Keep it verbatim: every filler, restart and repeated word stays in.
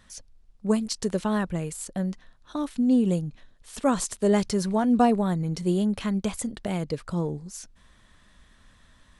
went to the fireplace and, half kneeling, thrust the letters one by one into the incandescent bed of coals.